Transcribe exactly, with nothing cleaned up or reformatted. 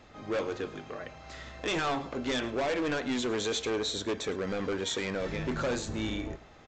relatively bright. Anyhow, again, why do we not use a resistor? This is good to remember, just so you know again. Because the